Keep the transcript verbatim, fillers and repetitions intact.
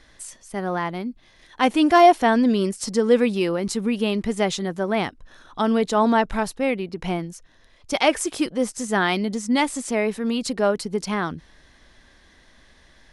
said Aladdin. "I think I have found the means to deliver you and to regain possession of the lamp, on which all my prosperity depends. To execute this design, it is necessary for me to go to the town.